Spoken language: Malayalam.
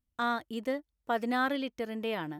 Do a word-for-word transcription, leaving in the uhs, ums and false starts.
ആ ഇത് പതിനാറ് ലിറ്ററിൻ്റെയാണ്.